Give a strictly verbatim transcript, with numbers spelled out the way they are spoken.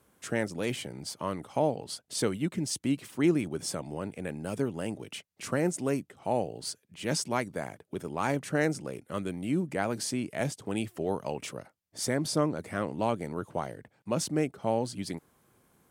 Translations on calls, so you can speak freely with someone in another language. Translate calls just like that with Live Translate on the new Galaxy S twenty-four Ultra. Samsung account login required. Must make calls using